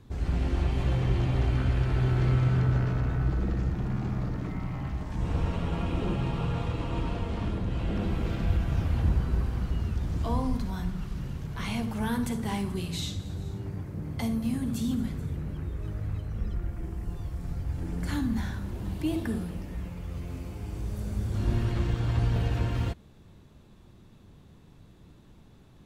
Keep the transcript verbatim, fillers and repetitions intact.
Old One, I have granted thy wish. A new demon. Come now, be good.